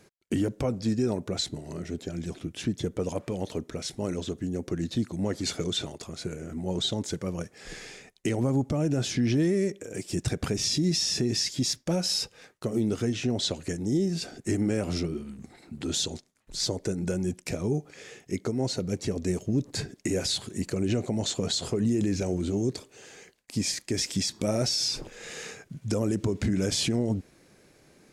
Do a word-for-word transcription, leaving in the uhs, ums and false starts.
Il n'y a pas d'idée dans le placement, hein. Je tiens à le dire tout de suite, il n'y a pas de rapport entre le placement et leurs opinions politiques, au moins qui seraient au centre. Hein. C'est, moi, au centre, c'est pas vrai. Et on va vous parler d'un sujet qui est très précis, c'est ce qui se passe quand une région s'organise, émerge de centaines d'années de chaos et commence à bâtir des routes, et, à se, et quand les gens commencent à se relier les uns aux autres, qu'est-ce qui se passe dans les populations